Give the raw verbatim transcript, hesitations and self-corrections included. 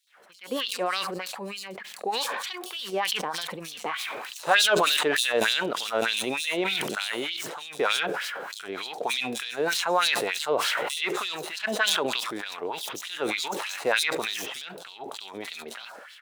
저희들이 여러분의 고민을 듣고 함께 이야기 나눠드립니다. 사연을 보내실 때는 원하는 닉네임, 나이, 성별, 그리고 고민되는 상황에 대해서 에이포 용지 한 장 정도 분량으로 구체적이고 자세하게 보내주시면 더욱 도움이 됩니다.